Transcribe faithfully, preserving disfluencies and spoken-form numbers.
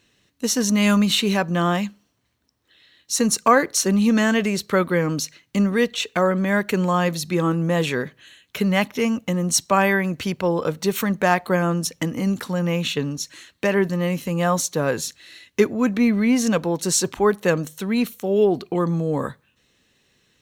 This is Naomi Shihab Nye. Since arts and humanities programs enrich our American lives beyond measure, connecting and inspiring people of different backgrounds and inclinations better than anything else does, it would be reasonable to support them threefold or more.